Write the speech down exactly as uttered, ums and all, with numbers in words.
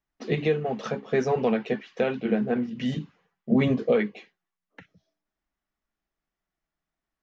Également très présente dans la capitale de la Namibie, Windhoek.